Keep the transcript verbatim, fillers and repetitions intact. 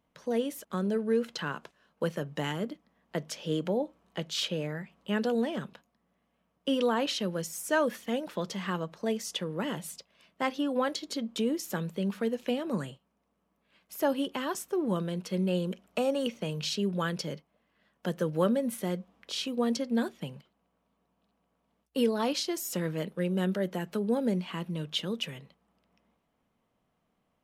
Place on the rooftop with a bed, a table, a chair, and a lamp. Elisha was so thankful to have a place to rest that he wanted to do something for the family. So he asked the woman to name anything she wanted, but the woman said she wanted nothing. Elisha's servant remembered that the woman had no children.